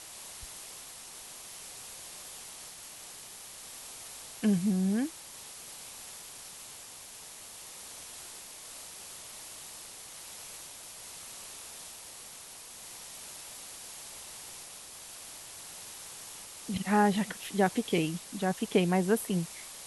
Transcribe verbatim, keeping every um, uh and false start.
Uhum. Já, já, já fiquei, já fiquei, mas assim.